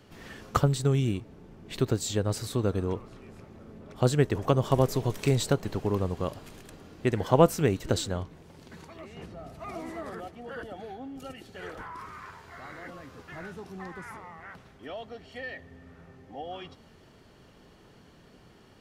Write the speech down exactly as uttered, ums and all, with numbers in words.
感じのいい人たちじゃなさそうだけど、初めて他の派閥を発見したってところなのか。いやでも派閥名言ってたしな。よく聞け。もう一